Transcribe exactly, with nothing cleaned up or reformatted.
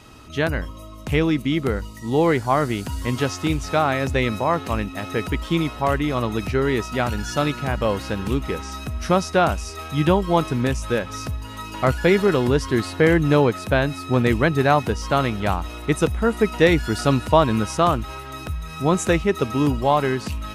Jenner, Hailey Bieber, Lori Harvey, and Justine Skye as they embark on an epic bikini party on a luxurious yacht in sunny Cabo San Lucas. Trust us, you don't want to miss this. Our favorite A-listers spared no expense when they rented out this stunning yacht. It's a perfect day for some fun in the sun. Once they hit the blue waters,